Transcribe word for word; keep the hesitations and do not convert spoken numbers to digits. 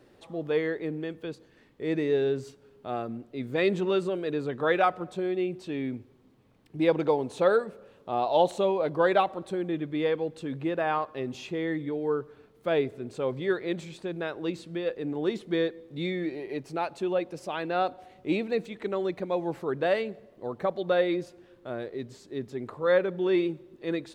there in Memphis. It is um, evangelism. It is a great opportunity to be able to go and serve. Uh, also, a great opportunity to be able to get out and share your faith. And so if you're interested in that least bit, in the least bit, you it's not too late to sign up. Even if you can only come over for a day or a couple days, uh, it's it's incredibly inexpensive.